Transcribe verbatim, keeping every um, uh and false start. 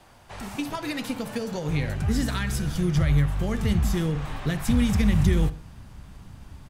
He's probably going to kick a field goal here. This is honestly huge right here. Fourth and two. Let's see what he's going to do.